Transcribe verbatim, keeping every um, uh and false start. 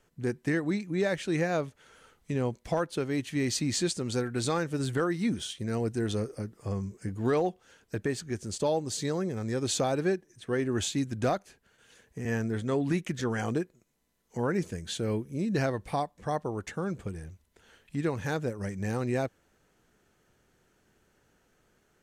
That there, we, we actually have, you know, parts of H V A C systems that are designed for this very use. You know, there's a, a, um, a grill that basically gets installed in the ceiling, and on the other side of it, it's ready to receive the duct, and there's no leakage around it or anything. So you need to have a pop, proper return put in. You don't have that right now, and you have